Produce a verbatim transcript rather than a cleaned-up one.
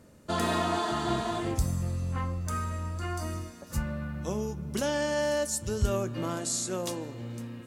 Oh, bless the Lord, my soul,